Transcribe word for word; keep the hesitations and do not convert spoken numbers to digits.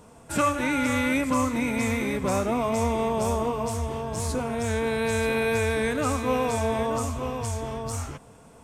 소리 문이 바로